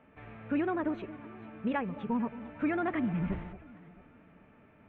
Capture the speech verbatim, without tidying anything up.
冬の魔導士、未来の希望も冬の中に眠る。